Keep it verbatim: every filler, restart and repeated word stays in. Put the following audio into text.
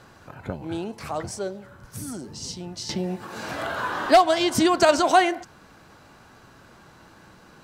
名唐僧自心清，让我们一起用掌声欢迎。